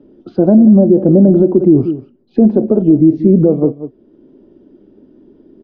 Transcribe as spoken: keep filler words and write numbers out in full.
seran immediatament executius, sense perjudici dels recursos.